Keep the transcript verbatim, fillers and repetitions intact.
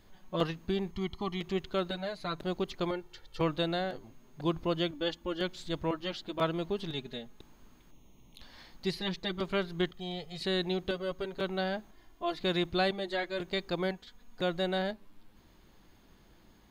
और pin tweet को retweet कर देना है, साथ में कुछ कमेंट छोड़ देना है, गुड प्रोजेक्ट, बेस्ट प्रोजेक्ट्स या प्रोजेक्ट्स के बारे में कुछ लिख दें। तीसरा स्टेप है फ्रेंड्स, बिट की इसे न्यू टैब में ओपन करना है और इसके रिप्लाई में जा कर के कमेंट कर देना है।